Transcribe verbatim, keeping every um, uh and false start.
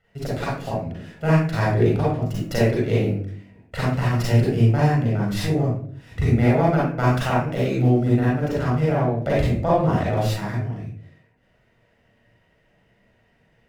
ที่จะพักผ่อนร่างกายตัวเองพักผ่อนจิตใจตัวเองทำตามใจตัวเองบ้างในบางช่วงถึงแม้ว่ามันบางครั้งไอ้โมเมนต์นั้นมันจะทำให้เราไปถึงเป้าหมายเราช้าหน่อย